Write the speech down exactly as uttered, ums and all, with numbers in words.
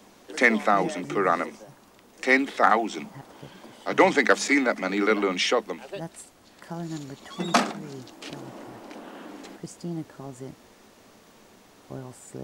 ten thousand per annum. ten thousand. I don't think I've seen that many, let alone shot them. That's color number twenty-three. Christina calls it oil slick.